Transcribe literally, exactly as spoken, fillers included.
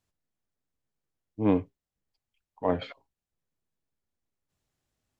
مم. كويس.